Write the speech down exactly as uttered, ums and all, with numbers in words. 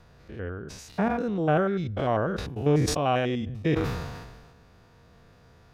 Here's Adam Larry Dark, voiced by Dave.